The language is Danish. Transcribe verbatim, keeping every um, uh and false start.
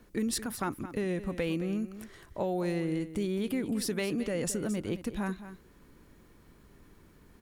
ønsker frem øh, på banen. Og øh, det er ikke usædvanligt, at jeg sidder med et ægtepar,